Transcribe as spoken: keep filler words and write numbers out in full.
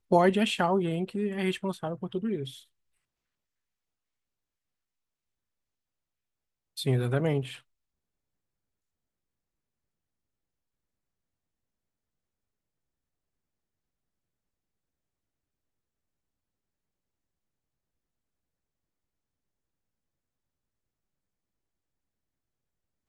pode achar alguém que é responsável por tudo isso. Sim, exatamente.